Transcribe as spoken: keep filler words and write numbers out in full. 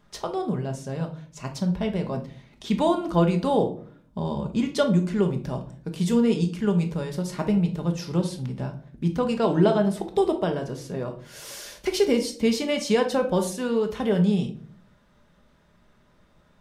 천 원 올랐어요. 사천팔백 원. 기본 거리도 어, 일 점 육 킬로미터, 기존의 이 킬로미터에서 사백 미터가 줄었습니다. 미터기가 올라가는 속도도 빨라졌어요. 택시 대신에 지하철, 버스 타려니